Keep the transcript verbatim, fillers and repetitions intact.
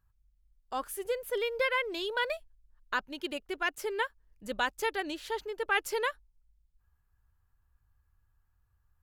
Oxygen cylinder আর নেই মানে? আপনি কি দেখতে পাচ্ছেন না যে বাচ্চাটা নিঃশ্বাস নিতে পারছে না?